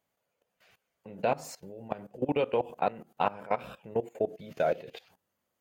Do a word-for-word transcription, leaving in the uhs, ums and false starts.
Und das, wo mein Bruder doch an Arachnophobie leidet.